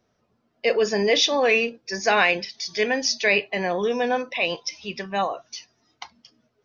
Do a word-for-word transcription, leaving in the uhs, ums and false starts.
It was initially designed to demonstrate an aluminum paint he developed.